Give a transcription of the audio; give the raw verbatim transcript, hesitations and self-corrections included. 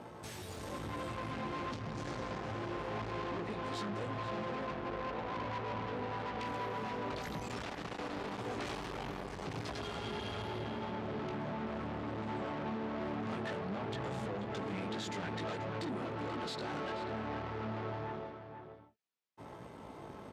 Distracted. I do hope you understand.